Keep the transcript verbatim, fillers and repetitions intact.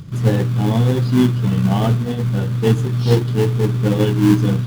Technology cannot augment the physical capabilities of